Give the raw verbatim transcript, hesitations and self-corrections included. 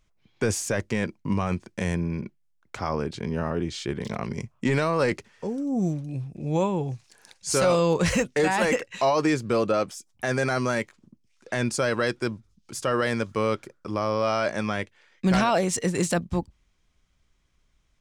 the second month in college and you're already shitting on me. You know, like... Ooh, whoa. So, so it's that... like all these buildups, and then I'm like... And so I write the... Start writing the book, la la la, and like... I mean, how is, is, is that book